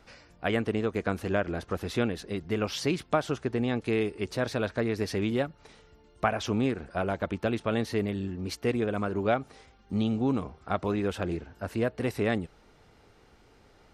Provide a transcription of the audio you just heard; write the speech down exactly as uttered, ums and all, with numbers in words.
hayan tenido que cancelar las procesiones. Eh, de los seis pasos que tenían que echarse a las calles de Sevilla para asumir a la capital hispalense en el misterio de la madrugada, ninguno ha podido salir. Hacía trece años.